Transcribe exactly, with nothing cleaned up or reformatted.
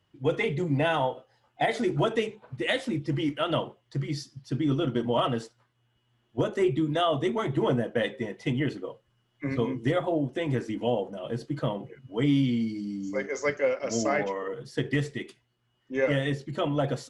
what they do now, actually, what they actually to be oh no to be to be a little bit more honest, what they do now, they weren't doing that back then ten years ago. Mm-hmm. So their whole thing has evolved now. It's become way it's like it's like a, a more sadistic. Yeah. yeah, it's become like a